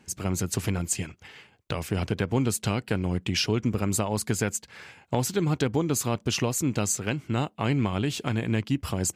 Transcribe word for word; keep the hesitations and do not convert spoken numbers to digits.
Bremse zu finanzieren. Dafür hatte der Bundestag erneut die Schuldenbremse ausgesetzt. Außerdem hat der Bundesrat beschlossen, dass Rentner einmalig eine Energiepreis